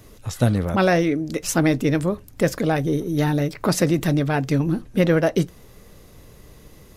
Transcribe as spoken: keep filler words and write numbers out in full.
हस् धन्यवाद। मलाई समय दिनुभयो त्यसको लागि यहाँलाई कसरी धन्यवाद दिउँ म। मेरो एउटा